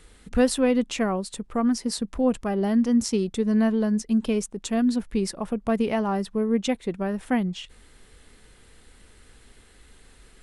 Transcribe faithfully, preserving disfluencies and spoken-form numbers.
He persuaded Charles to promise his support by land and sea to the Netherlands in case the terms of peace offered by the Allies were rejected by the French.